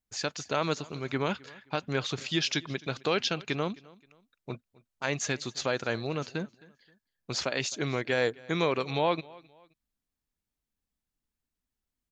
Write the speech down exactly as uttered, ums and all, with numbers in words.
Ich hatte das damals auch immer gemacht, hatten wir auch so vier Stück mit nach Deutschland genommen und eins hält so zwei, drei Monate. Und es war echt immer geil. Immer oder morgen